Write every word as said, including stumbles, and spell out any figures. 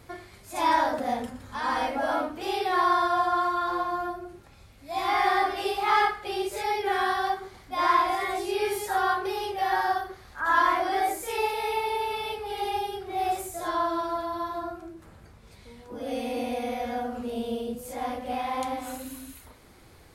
Tell them I won't be long. They'll be happy to know that as you saw me go, I was singing this song. We'll meet again.